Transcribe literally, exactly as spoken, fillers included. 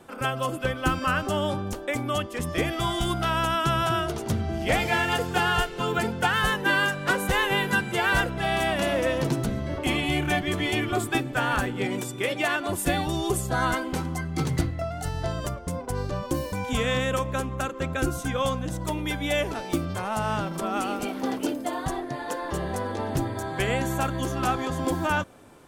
Agarrados de la mano en noches de luna, llegar hasta tu ventana a serenatearte y revivir los detalles que ya no se usan. Quiero cantarte canciones con mi vieja guitarra, mi vieja guitarra. Besar tus labios mojados